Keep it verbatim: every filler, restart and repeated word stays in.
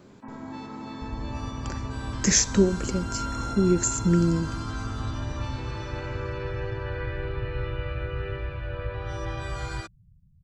Ты что, блядь, хуев сменил?